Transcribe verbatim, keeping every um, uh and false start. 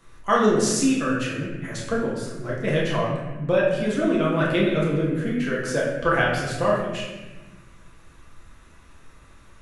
Our little sea urchin has prickles, like the hedgehog, but he is really unlike any other living creature except perhaps a starfish.